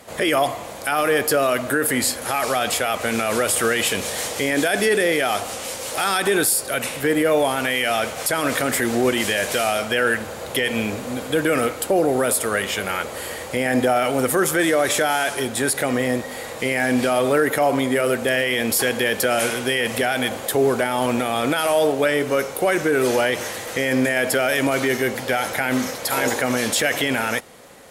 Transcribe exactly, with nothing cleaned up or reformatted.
Hey y'all, out at uh, Griffey's Hot Rod Shop in uh, Restoration, and I did a uh, I did a, a video on a uh, Town and Country Woody that uh, they're getting they're doing a total restoration on. And uh, when the first video I shot, it just come in, and uh, Larry called me the other day and said that uh, they had gotten it tore down, uh, not all the way, but quite a bit of the way, and that uh, it might be a good time time to come in and check in on it.